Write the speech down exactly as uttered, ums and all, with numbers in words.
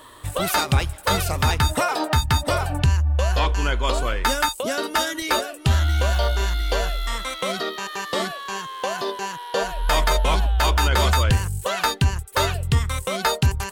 Puxa vai, puxa vai. Toca o negócio aí.